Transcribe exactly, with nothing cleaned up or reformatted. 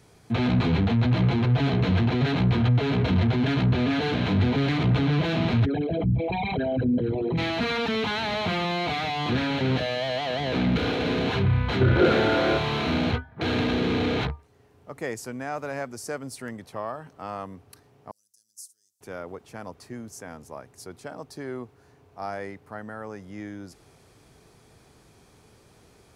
Okay, so now that I have the seven-string guitar, um, I want to demonstrate uh, what channel two sounds like. So channel two, I primarily use